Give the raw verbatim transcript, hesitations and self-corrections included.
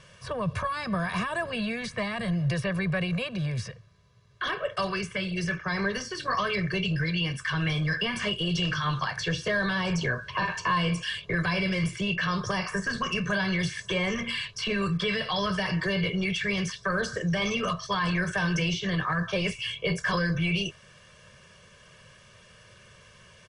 So a primer, how do we use that, and does everybody need to use it? I would always say use a primer. This is where all your good ingredients come in. Your anti-aging complex, your ceramides, your peptides, your vitamin C complex. This is what you put on your skin to give it all of that good nutrients first. Then you apply your foundation. In our case, it's Color Beauty.